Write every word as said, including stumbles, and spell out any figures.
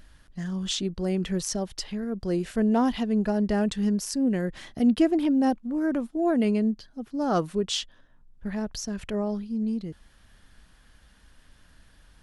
Now she blamed herself terribly for not having gone down to him sooner and given him that word of warning and of love which perhaps after all he needed.